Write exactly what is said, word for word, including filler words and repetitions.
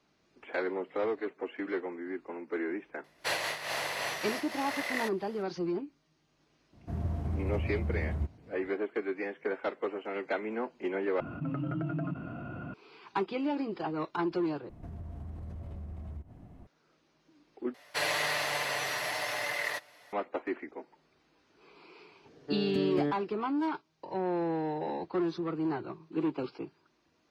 Se ha demostrado que es posible convivir con un periodista. ¿En este trabajo es fundamental llevarse bien? No siempre. Hay veces que te tienes que dejar cosas en el camino y no llevar. ¿A quién le ha gritado Antonio Herrero? Más pacífico. ¿Y al que manda o con el subordinado? Grita usted.